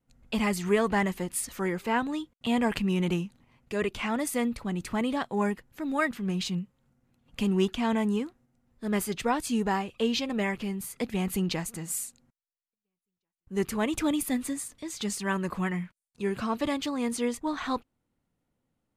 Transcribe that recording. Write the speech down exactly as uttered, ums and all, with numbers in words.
It has real benefits for your family and our community. Go to count us in twenty twenty dot org for more information. Can we count on you? A message brought to you by Asian Americans Advancing Justice. The twenty twenty census is just around the corner. Your confidential answers will help